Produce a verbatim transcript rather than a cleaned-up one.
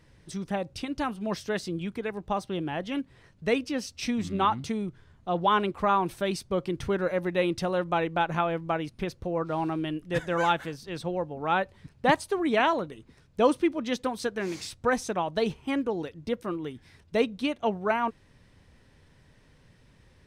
who've had ten times more stress than you could ever possibly imagine, they just choose mm-hmm. not to uh, whine and cry on Facebook and Twitter every day and tell everybody about how everybody's piss poured on them and that their life is, is horrible, right? That's the reality. Those people just don't sit there and express it all. They handle it differently. They get around